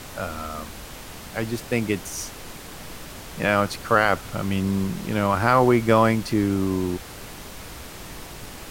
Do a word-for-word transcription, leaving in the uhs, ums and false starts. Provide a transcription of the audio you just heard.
Um, I just think it's, you know, it's crap. I mean, you know, how are we going to